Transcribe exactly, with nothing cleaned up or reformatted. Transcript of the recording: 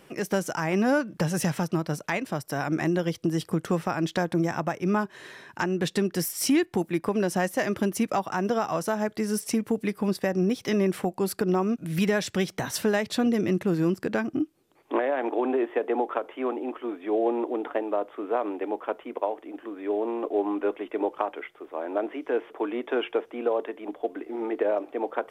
ist das eine. Das ist ja fast noch das Einfachste. Am Ende richten sich Kulturveranstaltungen ja aber immer an ein bestimmtes Zielpublikum. Das heißt ja im Prinzip auch andere außerhalb dieses Zielpublikums werden nicht in den Fokus genommen. Widerspricht das vielleicht schon dem Inklusionsgedanken? Naja, im Grunde ist ja Demokratie und Inklusion untrennbar zusammen. Demokratie braucht Inklusion, um wirklich demokratisch zu sein. Man sieht es politisch, dass die Leute, die ein Problem mit der Demokratie